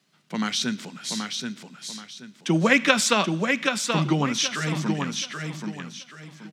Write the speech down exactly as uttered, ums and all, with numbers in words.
from our sinfulness, from our sinfulness, from our sinfulness, to wake us up, to wake us up, from going astray, from going astray from Him.